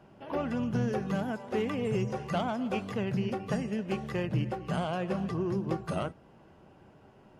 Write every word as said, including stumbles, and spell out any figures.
கொழுந்து நாத்தே தாங்கிக்கடி தழுவிக்கடி தாழம்பூவு காத்து